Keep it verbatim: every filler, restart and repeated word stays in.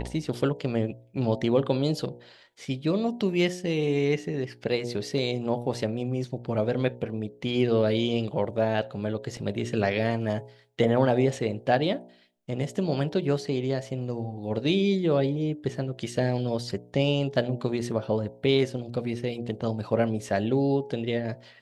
ejercicio, fue lo que me motivó al comienzo. Si yo no tuviese ese desprecio, ese enojo hacia mí mismo por haberme permitido ahí engordar, comer lo que se me diese la gana, tener una vida sedentaria, en este momento yo seguiría siendo gordillo, ahí pesando quizá unos setenta, nunca hubiese bajado de peso, nunca hubiese intentado mejorar mi salud, tendría